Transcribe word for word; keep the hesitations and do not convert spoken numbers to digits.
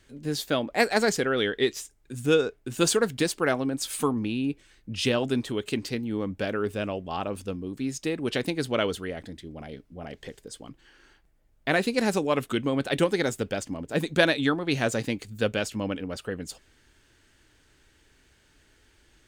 this film, as, as I said earlier, it's the the sort of disparate elements for me gelled into a continuum better than a lot of the movies did, which I think is what I was reacting to when I when I picked this one. And I think it has a lot of good moments. I don't think it has the best moments. I think, Bennett, your movie has, I think, the best moment in Wes Craven's